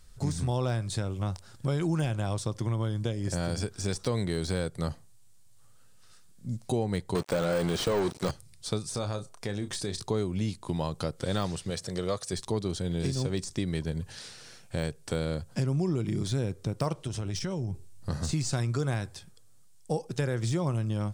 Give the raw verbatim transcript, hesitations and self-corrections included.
kus mm-hmm. ma olen seal, noh, ma olin unenäos, vaata, kuna ma olin täiesti. Sest ongi ju see, et noh, koomikutele on ju show'd, noh, sa saad kell üksteist koju liikuma hakata, enamus meest on kell kaksteist kodus, on ju, siis no, sa veits timmid, on ju. Et... Ei no mul oli ju see, et Tartus oli show, aha. Siis sain kõned, o, televisioon on ju,